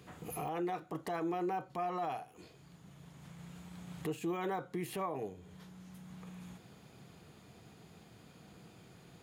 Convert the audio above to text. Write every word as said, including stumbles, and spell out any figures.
Anak pertama na pala. Terus dua na pisong.